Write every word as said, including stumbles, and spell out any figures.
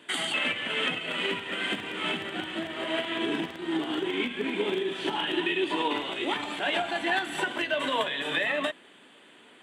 Встает Одесса предо мной, любимая.